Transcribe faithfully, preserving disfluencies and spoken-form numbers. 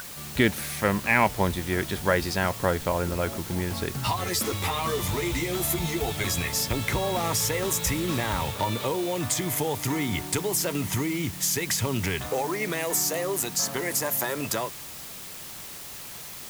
good from our point of view. It just raises our profile in the local community. Harness the power of radio for your business and call our sales team now on oh one two four three, seven seven three, six hundred or email sales at spirit f m dot com.